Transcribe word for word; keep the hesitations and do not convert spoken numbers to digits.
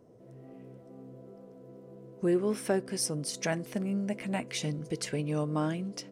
We will focus on strengthening the connection between your mind